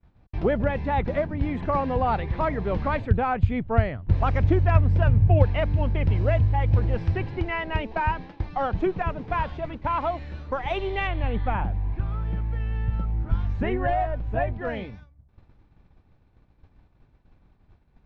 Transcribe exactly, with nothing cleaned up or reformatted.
We've red tagged every used car on the lot at Collierville Chrysler Dodge Jeep Ram. Like a two thousand seven Ford F one fifty red tag for just sixty-nine ninety-five, or a two thousand five Chevy Tahoe for eighty-nine ninety-five. See red, save green.